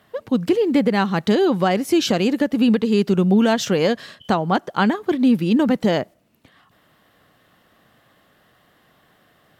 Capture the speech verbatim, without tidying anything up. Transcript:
පුද්ගලින් දෙදෙනා හට වෛරසය ශරීරගත වීමට හේතුණු මූලාශ්‍රය තවමත් අනාවරණය වී නොමැත.